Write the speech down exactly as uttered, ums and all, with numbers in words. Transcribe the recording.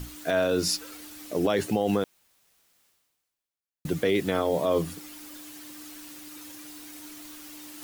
as a life moment debate now of